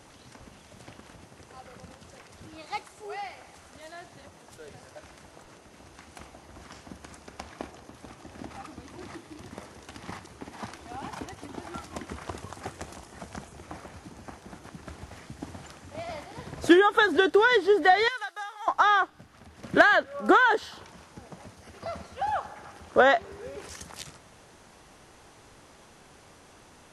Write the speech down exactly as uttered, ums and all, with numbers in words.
Il est red fou. Ouais, viens là, c'est. Celui en face de toi est juste derrière là-bas en A. Là, gauche. Ouais.